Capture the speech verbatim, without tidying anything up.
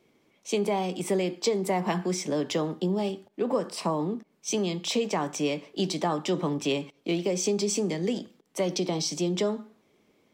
现在以色列正在欢呼喜乐中，因为如果从新年吹角节一直到住棚节，有一个先知性的例，在这段时间中